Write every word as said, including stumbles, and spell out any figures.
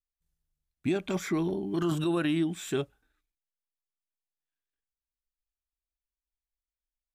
И отошел, разговорился.